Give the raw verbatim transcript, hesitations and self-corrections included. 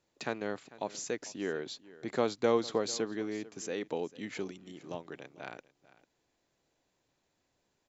tenure of six years because those who are severely disabled usually need longer than that.